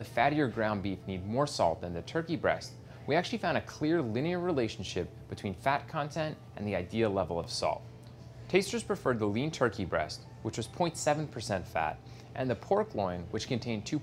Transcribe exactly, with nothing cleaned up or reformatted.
The fattier ground beef need more salt than the turkey breast. We actually found a clear linear relationship between fat content and the ideal level of salt. Tasters preferred the lean turkey breast, which was zero point seven percent fat, and the pork loin, which contained two